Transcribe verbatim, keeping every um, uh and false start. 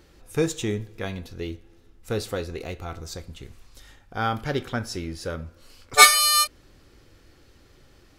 First tune going into the first phrase of the A part of the second tune. Um, Paddy Clancy's um,